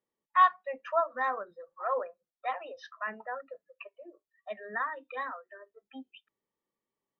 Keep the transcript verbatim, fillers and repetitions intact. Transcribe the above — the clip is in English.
After twelve hours of rowing, Darius climbed out of the canoe and lied down on the beach.